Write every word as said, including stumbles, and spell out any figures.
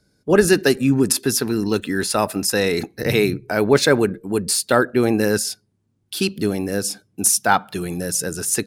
What is it that you would specifically look at yourself and say, hey, I wish I would, would start doing this, keep doing this, and stop doing this as a